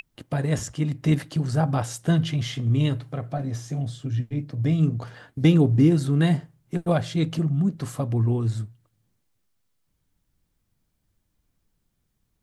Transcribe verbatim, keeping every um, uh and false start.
que parece que ele teve que usar bastante enchimento para parecer um sujeito bem, bem obeso, né? Eu achei aquilo muito fabuloso.